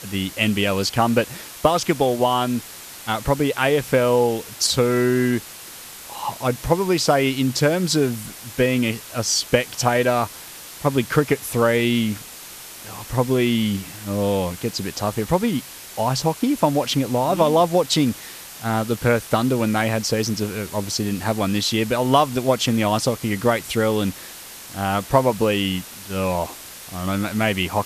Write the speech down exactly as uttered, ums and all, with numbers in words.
the N B L has come. But basketball one, uh, probably A F L two. I'd probably say in terms of being a, a spectator, probably cricket three. Oh, probably oh, it gets a bit tough here. Probably ice hockey if I'm watching it live. Mm. I love watching uh, the Perth Thunder when they had seasons. Of, obviously didn't have one this year, but I love that watching the ice hockey. A great thrill, and uh, probably oh, I don't know, maybe hockey.